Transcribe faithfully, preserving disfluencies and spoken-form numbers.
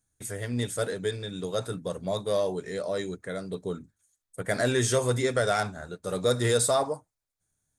فهمني الفرق بين اللغات البرمجه والاي اي والكلام ده كله. فكان قال لي الجافا دي ابعد عنها، للدرجات دي هي صعبه.